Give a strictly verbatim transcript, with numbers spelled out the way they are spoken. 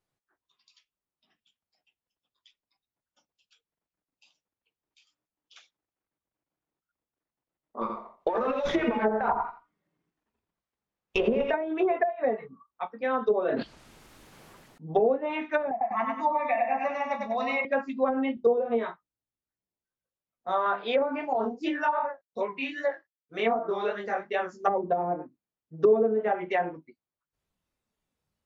ඔරලෝසුවේ බට්ටා එහෙටයි මෙහෙටයි වැටෙනවා. අපි කියනවා දෝලනය. බෝලයක අනුකෝල ගැටගසනකට බෝලයක සිදුවන්නේ දෝලනයක්. ඒ වගේම ඔන්චිල්ලාව තොටිල්ල මේවා දෝලන චලිතයන් සඳහා උදාහරණ. දෝලන චලිතයන් රුපි.